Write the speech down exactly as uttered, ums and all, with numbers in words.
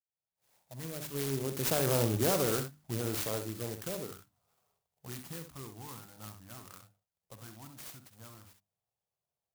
I mean, actually, what they kind of run them together, the other side is going to cover. Well, you can't put one and not the other, but they wouldn't sit together